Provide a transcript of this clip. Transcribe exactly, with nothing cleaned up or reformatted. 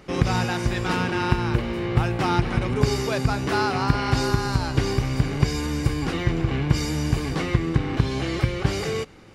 Toda la semana al pájaro brujo espantaba.